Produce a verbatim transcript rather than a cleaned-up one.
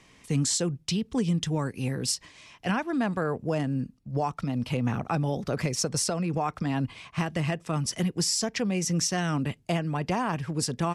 things so deeply into our ears. And I remember when Walkman came out. I'm old. Okay, so the Sony Walkman had the headphones, and it was such amazing sound. And my dad, who was a doctor,